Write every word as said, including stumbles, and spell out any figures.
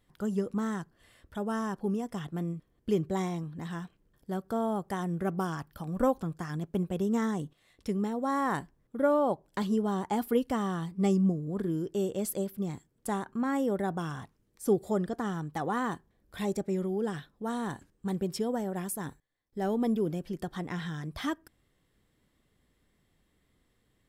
ก็เยอะมากเพราะว่าภูมิอากาศมันเปลี่ยนแปลงนะคะแล้วก็การระบาดของโรคต่างๆเนี่ยเป็นไปได้ง่ายถึงแม้ว่าโรคอะฮิวาแอฟริกาในหมูหรือ เอ เอส เอฟ เนี่ยจะไม่ระบาดสู่คนก็ตามแต่ว่าใครจะไปรู้ล่ะว่ามันเป็นเชื้อไวรัสอะแล้วมันอยู่ในผลิตภัณฑ์อาหารถ้า